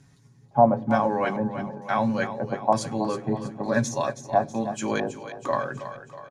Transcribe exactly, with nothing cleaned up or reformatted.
Thomas Malory mentioned Alnwick as a possible location for Lancelot's castle Joyous Gard.